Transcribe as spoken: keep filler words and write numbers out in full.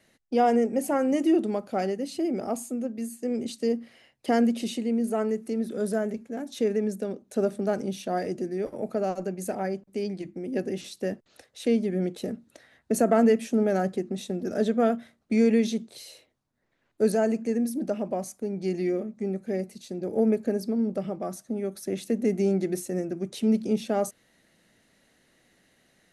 Yani mesela ne diyordu makalede, şey mi? Aslında bizim işte kendi kişiliğimiz zannettiğimiz özellikler çevremizde tarafından inşa ediliyor. O kadar da bize ait değil gibi mi? Ya da işte şey gibi mi ki? Mesela ben de hep şunu merak etmişimdir. Acaba biyolojik özelliklerimiz mi daha baskın geliyor günlük hayat içinde? O mekanizma mı daha baskın, yoksa işte dediğin gibi senin de bu kimlik inşası